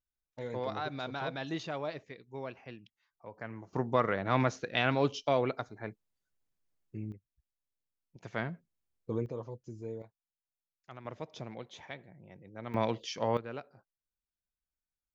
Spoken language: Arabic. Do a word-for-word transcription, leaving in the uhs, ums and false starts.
ايوه انت هو ما آه، ما جبتش ما ما خط. ليش واقف جوه الحلم. هو كان المفروض بره، يعني هو مست... يعني انا ما قلتش اه ولا في الحلم. مم. انت فاهم؟ طب انت رفضت ازاي بقى؟ انا ما رفضتش، انا ما قلتش حاجه، يعني ان انا ما قلتش اه ده لا.